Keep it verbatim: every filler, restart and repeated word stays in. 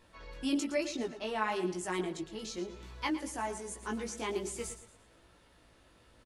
The integration of A I in design education emphasizes understanding systems.